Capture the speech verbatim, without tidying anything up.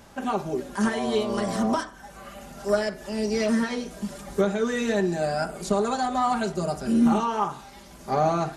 hay marxaba waa hay waxa weeyaan soo labada ma wax is dooratay ha ah